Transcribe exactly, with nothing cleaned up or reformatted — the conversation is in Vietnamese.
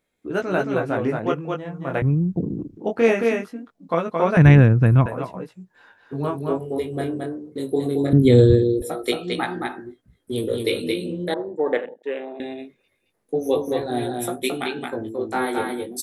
rất là nhiều giải liên quân quân mà đánh cũng ok đấy chứ, có có giải này là giải nọ đấy chứ, đúng không? Đúng không? Liên minh mình liên quân liên minh giờ phát triển mạnh mạnh, nhiều đội tuyển đến đánh vô địch khu vực nên là phát triển mạnh cùng cô ta giờ